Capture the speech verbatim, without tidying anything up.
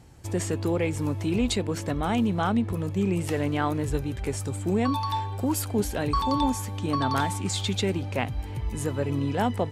Ste se torej zmotili, če boste majini mami ponudili zelenjavne zavitke s tofujem, kuskus ali humus, ki je namaz iz čičerike. Zavrnila pa